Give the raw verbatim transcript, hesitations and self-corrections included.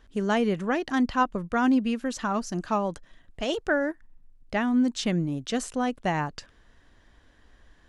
He lighted right on top of Brownie Beaver's house and called, "Paper!" down the chimney, just like that.